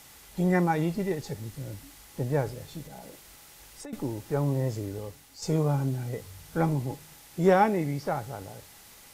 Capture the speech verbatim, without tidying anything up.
ဒီညမှာအရေးကြီးတဲ့အချက်ကြီးကျွန်တော်တင်ပြစရာရှိတာလေစိတ်ကိုပြောင်းလဲစေတော့ဇေဝနာရဲ့ရမှုဒီဟာနေပြီးစဆလာတယ်